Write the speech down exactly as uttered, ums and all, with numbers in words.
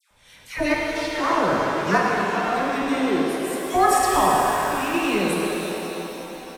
Connect power. Sports talk.